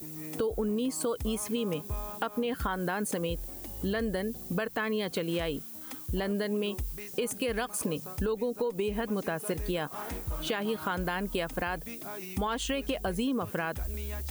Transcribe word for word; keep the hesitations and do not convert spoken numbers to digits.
तो उन्नीस सौ ईस्वी में अपने ख़ानदान समेत लंदन बरतानिया चली आई। लंदन में इसके रक़्स ने लोगों को बेहद मुतासिर किया। शाही ख़ानदान के अफराद, मुआशरे के अजीम अफराद